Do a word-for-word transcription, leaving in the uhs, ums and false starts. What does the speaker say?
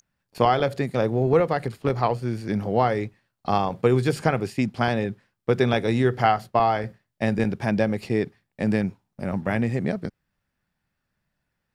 So I left thinking like, well, what if I could flip houses in Hawaii? Um, but it was just kind of a seed planted. But then like a year passed by, and then the pandemic hit, and then you know Brandon hit me up.